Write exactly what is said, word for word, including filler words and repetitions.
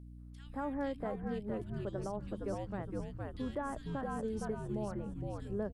Tell her that you weep for the loss of your friend, who died suddenly this morning. Look,